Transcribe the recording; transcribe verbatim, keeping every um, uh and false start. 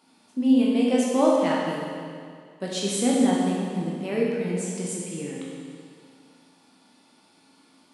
me and make us both happy." But she said nothing, and the fairy prince disappeared.